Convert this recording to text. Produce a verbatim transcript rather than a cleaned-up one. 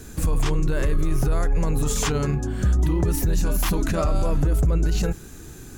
Verwunder, ey, wie sagt man so schön? Du bist nicht aus Zucker, aber wirft man dich ins